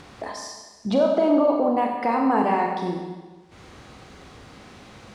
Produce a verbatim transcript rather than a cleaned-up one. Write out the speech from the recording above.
Yo tengo una cámara aquí.